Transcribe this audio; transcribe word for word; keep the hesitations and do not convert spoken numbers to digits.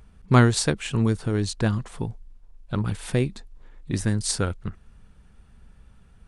My reception with her is doubtful, and my fate is then certain.